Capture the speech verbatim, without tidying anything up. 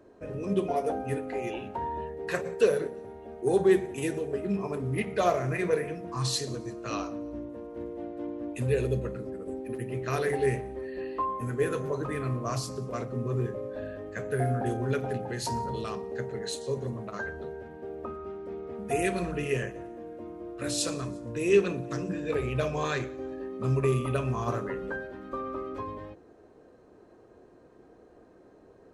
மூன்று மாதம் இருக்கையில் கர்த்தர் ஓபேத் ஏதோமையும் அவன் வீட்டார் அனைவரையும் ஆசீர்வதித்தார் என்று எழுதப்பட்டிருக்கிறது. இன்றைக்கு காலையிலே இந்த வேத பகுதியை நான் வாசித்து பார்க்கும்போது கர்த்தர் என்னுடைய உள்ளத்தில் பேசினதெல்லாம் கர்த்தருக்கு ஸ்தோத்திரம் உண்டாகட்டும். தேவனுடைய பிரசன்னம், தேவன் தங்குகிற இடமாய் நம்முடைய இடம் மாற வேண்டும்.